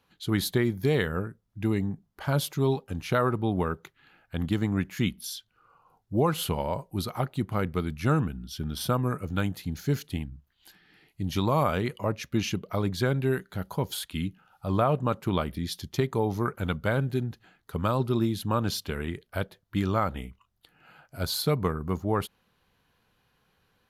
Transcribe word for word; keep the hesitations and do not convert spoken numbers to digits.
So he stayed there doing pastoral and charitable work and giving retreats. Warsaw was occupied by the Germans in the summer of nineteen fifteen. In July, Archbishop Alexander Kakowski allowed Matulaitis to take over an abandoned Camaldolese monastery at Bielany, a suburb of Warsaw.